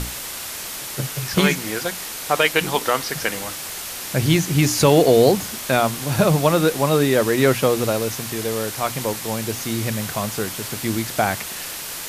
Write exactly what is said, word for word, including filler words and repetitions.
So like music? I thought he couldn't hold drumsticks anymore. Uh, he's he's so old. Um, one of the one of the uh, radio shows that I listened to, they were talking about going to see him in concert just a few weeks back,